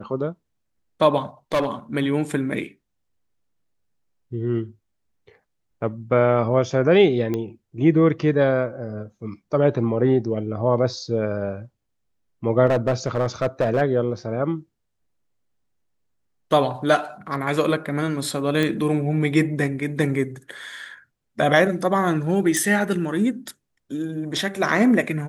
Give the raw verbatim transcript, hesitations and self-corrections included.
تاخدها؟ طبعا طبعا مليون في المية. مهم. طب آه، هو الصيدلي يعني ليه دور كده آه، في طبيعة المريض، ولا هو بس آه، مجرد بس خلاص خدت علاج يلا سلام؟ طبعا لا، انا عايز اقول لك كمان ان الصيدلي دوره مهم جدا جدا جدا. ده بعيدا طبعا عن ان هو بيساعد المريض بشكل عام، لكن